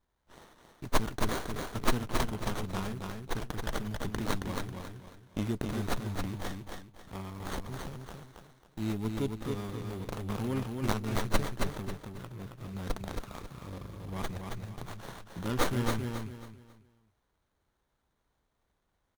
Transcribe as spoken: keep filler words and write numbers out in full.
И только когда рыдает, только когда кому-то призывает, ее пытаются убить. И вот тут роль, роль задача это вот одна из них важная. Дальше